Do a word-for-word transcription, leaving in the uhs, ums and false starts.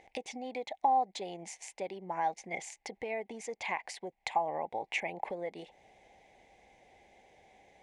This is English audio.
It needed all Jane's steady mildness to bear these attacks with tolerable tranquility.